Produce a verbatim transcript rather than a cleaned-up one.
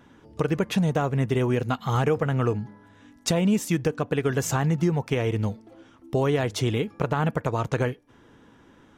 പ്രതിപക്ഷ നേതാവിനെതിരെ ഉയർന്ന ആരോപണങ്ങളും ചൈനീസ് യുദ്ധക്കപ്പലുകളുടെ സാന്നിധ്യവുമൊക്കെയായിരുന്നു പോയ ആഴ്ചയിലെ പ്രധാനപ്പെട്ട വാർത്തകൾ.